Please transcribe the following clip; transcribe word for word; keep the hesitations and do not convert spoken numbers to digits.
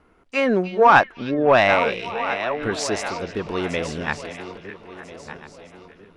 In what way? Persisted the bibliomaniac.